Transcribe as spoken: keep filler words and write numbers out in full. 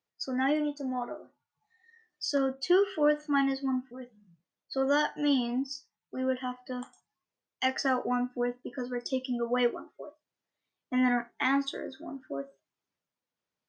So now you need to model it. So two fourths minus one fourth. So that means we would have to x out one fourth because we're taking away one fourth. And then our answer is one fourth.